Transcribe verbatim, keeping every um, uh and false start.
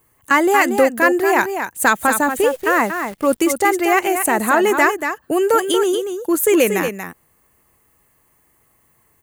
ᱟᱞᱮᱭᱟᱜ ᱫᱳᱠᱟᱱ ᱨᱮᱭᱟᱜ ᱥᱟᱯᱷᱟ ᱥᱟᱯᱷᱤ ᱟᱨ ᱯᱨᱚᱛᱤᱥᱴᱷᱟᱱ ᱨᱮᱭᱟᱜ ᱮ ᱥᱟᱨᱦᱟᱣ ᱞᱮᱫᱟ ᱩᱱᱫᱚ ᱤᱧᱤᱧ ᱠᱩᱥᱤ ᱞᱮᱱᱟ ᱾